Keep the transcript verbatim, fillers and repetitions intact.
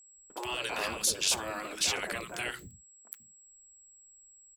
run in the house and just run around with a shotgun up there.